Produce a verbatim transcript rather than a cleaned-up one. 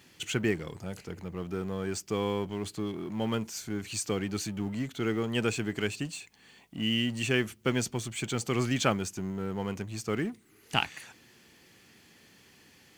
przebiegał, tak? Tak naprawdę no, jest to po prostu moment w historii dosyć długi, którego nie da się wykreślić i dzisiaj w pewien sposób się często rozliczamy z tym momentem historii. Tak.